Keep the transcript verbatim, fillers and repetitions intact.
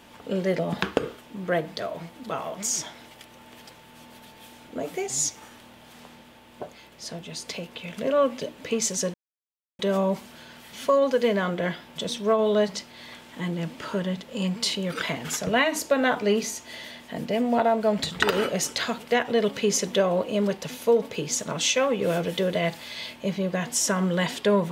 little bread dough balls like this. So just take your little pieces of dough, fold it in under, just roll it, and then put it into your pan. So last but not least, and then what I'm going to do is tuck that little piece of dough in with the full piece, and I'll show you how to do that if you've got some left over.